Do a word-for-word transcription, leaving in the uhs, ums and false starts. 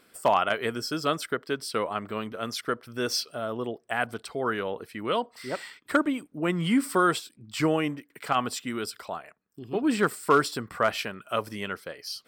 thought. I, this is unscripted, so I'm going to unscript this uh, little advertorial, if you will. Yep. Kirby, when you first joined commonsku as a client, mm-hmm. what was your first impression of the interface?